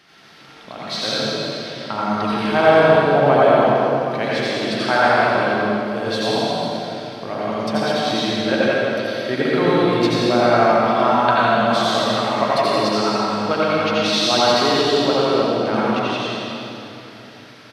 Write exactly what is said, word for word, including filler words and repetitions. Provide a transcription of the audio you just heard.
like so. And if you have one by one, okay, so you just highlight this one, right, on the text, so you do it. You're going to go into where our practice and whether you just slice it, whether